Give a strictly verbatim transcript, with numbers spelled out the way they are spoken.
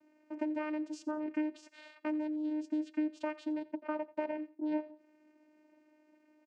broken down into smaller groups, and then use these groups to actually make the product better. Yeah.